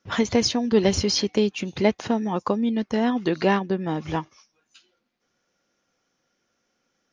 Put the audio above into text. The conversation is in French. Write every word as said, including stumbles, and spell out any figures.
Prestations de la société est une plateforme communautaire de garde-meubles.